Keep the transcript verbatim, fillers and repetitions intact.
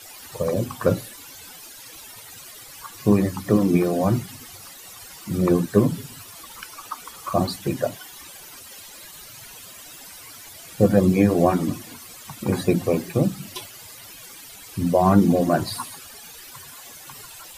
square plus two into mu one mu two cos theta. So the mu one is equal to bond moments